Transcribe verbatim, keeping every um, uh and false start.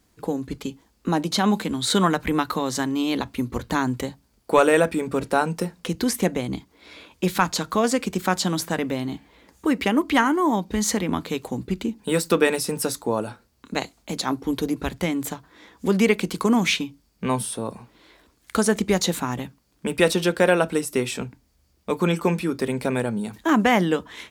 compiti, ma diciamo che non sono la prima cosa né la più importante. Qual è la più importante? Che tu stia bene e faccia cose che ti facciano stare bene. Poi piano piano penseremo anche ai compiti. Io sto bene senza scuola. Beh, è già un punto di partenza. Vuol dire che ti conosci? Non so. Cosa ti piace fare? Mi piace giocare alla PlayStation. O con il computer in camera mia. Ah, bello!